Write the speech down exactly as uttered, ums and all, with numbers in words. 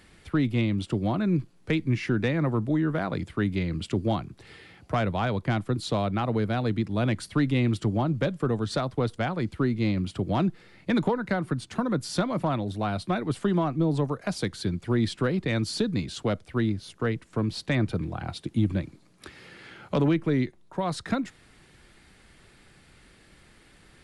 three games to one, and Peyton Jourdain over Boyer Valley, three games to one. Pride of Iowa Conference saw Nottoway Valley beat Lennox three games to one. Bedford over Southwest Valley three games to one. In the Corner Conference Tournament semifinals last night, it was Fremont Mills over Essex in three straight, and Sydney swept three straight from Stanton last evening. Oh, the weekly cross country.